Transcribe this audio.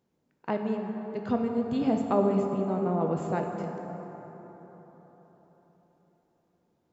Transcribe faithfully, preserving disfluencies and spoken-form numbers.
I mean, the community has always been on our side.